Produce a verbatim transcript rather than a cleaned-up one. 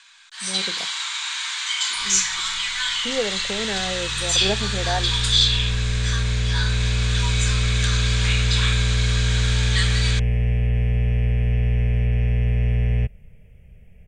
Muy rica. Sí, de berenjena, de, de verduras en general.